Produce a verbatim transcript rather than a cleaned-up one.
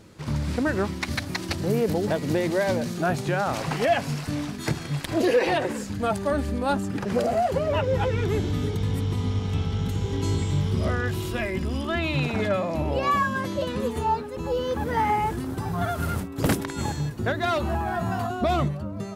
Come here, girl. Hey, boy. That's a big rabbit. Nice job. Yes! Yes! My first muskie. First say Leo. Yeah, look at him. It's a keeper. Here it goes. Boom.